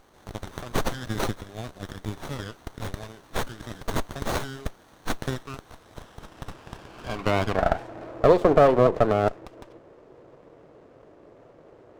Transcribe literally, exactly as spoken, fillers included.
unseated if you want, like I did here. You want it to either come to paper, and then, yeah. At least sometimes it won't come out.